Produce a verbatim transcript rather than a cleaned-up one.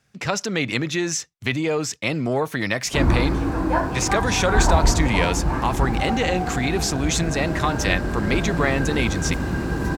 Custom-made images, videos, and more for your next campaign? Yep. Discover Shutterstock Studios, offering end-to-end creative solutions and content for major brands and agencies.